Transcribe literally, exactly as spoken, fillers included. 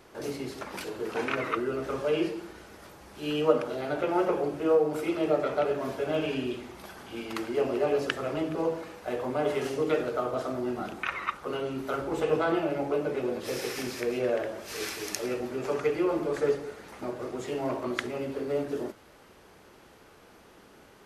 crisis que tenía que vivió nuestro país, y bueno, en aquel momento cumplió un fin, era tratar de contener y, y, digamos, y darle asesoramiento al comercio y a la industria que estaba pasando muy mal. Con el transcurso de los años nos dimos cuenta que bueno, ese fin se había, este, había cumplido su objetivo, entonces nos propusimos con el señor intendente, con